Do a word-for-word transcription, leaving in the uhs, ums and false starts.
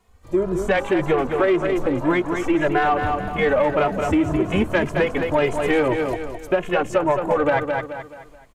Student section is going crazy. It's been great to see them out here to open up the season. The defense making plays too, especially on some of our quarterback